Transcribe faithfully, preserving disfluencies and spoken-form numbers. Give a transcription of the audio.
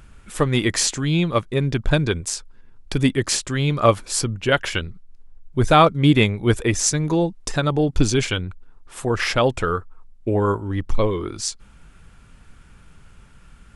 from the extreme of independence to the extreme of subjection, without meeting with a single tenable position for shelter or repose.